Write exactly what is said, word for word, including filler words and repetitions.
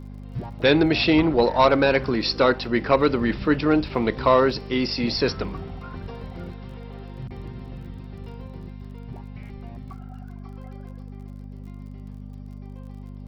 Then the machine will automatically start to recover the refrigerant from the car's A C system.